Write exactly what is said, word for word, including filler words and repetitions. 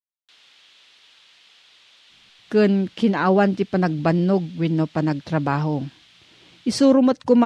Ken kinaawan ti panagbannog wenno panagtrabaho. Isurumot ko